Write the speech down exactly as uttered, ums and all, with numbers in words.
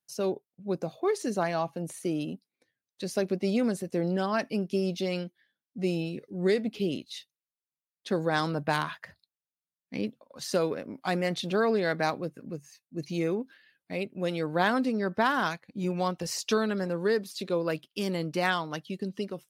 So with the horses, I often see, just like with the humans, that they're not engaging the rib cage to round the back, right? So I mentioned earlier about with, with, with you, right? When you're rounding your back, you want the sternum and the ribs to go like in and down. Like you can think of